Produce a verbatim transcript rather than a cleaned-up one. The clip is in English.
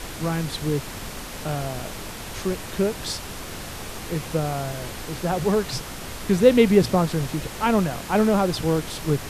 rhymes with uh, Trick Cooks, if uh, if that works, because they may be a sponsor in the future. I don't know. I don't know how this works with